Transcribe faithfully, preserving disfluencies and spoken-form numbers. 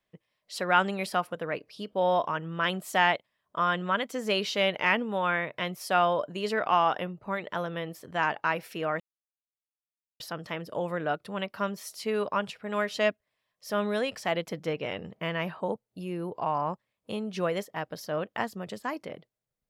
surrounding yourself with the right people, on mindset, on monetization, and more. And so these are all important elements that I feel are sometimes overlooked when it comes to entrepreneurship. So I'm really excited to dig in, and I hope you all enjoy this episode as much as I did.